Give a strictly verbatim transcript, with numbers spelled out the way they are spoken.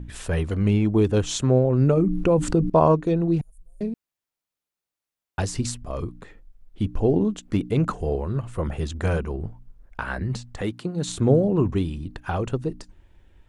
Favour me with a small note of the bargain we have made?" As he spoke, he pulled the inkhorn from his girdle, and, taking a small reed out of it,